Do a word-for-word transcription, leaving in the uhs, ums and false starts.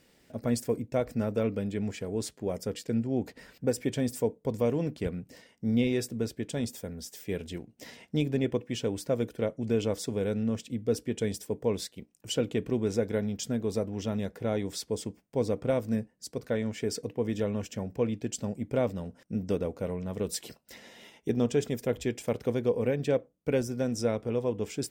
a państwo i tak nadal będzie musiało spłacać ten dług. Bezpieczeństwo pod warunkiem nie jest bezpieczeństwem, stwierdził. Nigdy nie podpiszę ustawy, która uderza w suwerenność i bezpieczeństwo Polski. Wszelkie próby zagranicznego zadłużania kraju w sposób pozaprawny spotkają się z odpowiedzialnością polityczną i prawną, dodał Karol Nawrocki. Jednocześnie w trakcie czwartkowego orędzia prezydent zaapelował do wszystkich